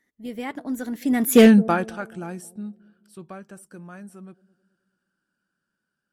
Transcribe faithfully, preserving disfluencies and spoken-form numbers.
Wir werden unseren finanziellen Beitrag leisten, sobald das gemeinsame